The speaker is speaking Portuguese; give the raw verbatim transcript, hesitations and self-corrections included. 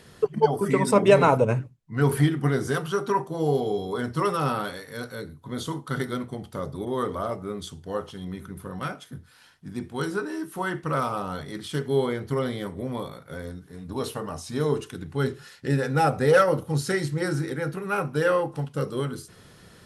Meu Porque eu não filho, sabia meu, nada, né? meu filho, por exemplo, já trocou, entrou na, é, é, começou carregando computador lá, dando suporte em microinformática, e depois ele foi para, ele chegou, entrou em alguma, é, em duas farmacêuticas, depois ele, na Dell, com seis meses, ele entrou na Dell Computadores.